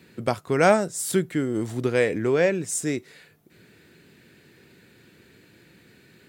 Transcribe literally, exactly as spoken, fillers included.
Barcola, ce que voudrait l'O L, c'est